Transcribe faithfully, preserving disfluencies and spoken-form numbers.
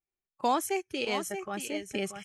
Com certeza, com certeza. Com certeza.